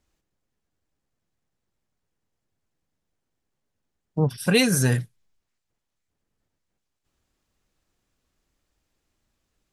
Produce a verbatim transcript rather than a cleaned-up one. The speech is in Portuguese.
Um freezer?